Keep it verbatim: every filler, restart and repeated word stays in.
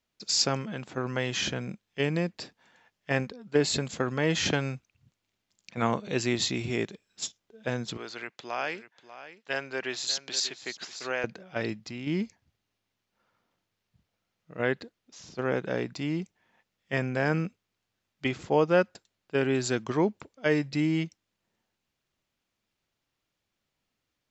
some information in it, and this information, you know, as you see here, it ends with reply. Then there is a specific thread I D, right? Thread I D, and then before that there is a group I D,